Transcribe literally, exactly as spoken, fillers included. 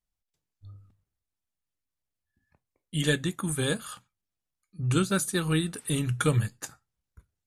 Il a découvert deux astéroïdes et une comète.